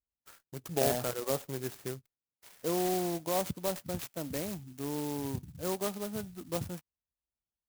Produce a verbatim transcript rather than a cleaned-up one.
Muito bom, é. cara. Eu gosto muito desse filme. Eu gosto bastante também do... Eu gosto bastante, do, bastante